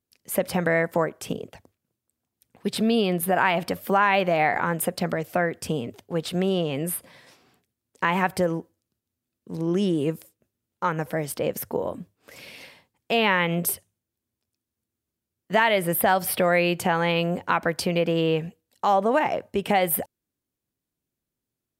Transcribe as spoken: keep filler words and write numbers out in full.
September fourteenth, which means that I have to fly there on September thirteenth, which means I have to leave on the first day of school. And that is a self-storytelling opportunity all the way, because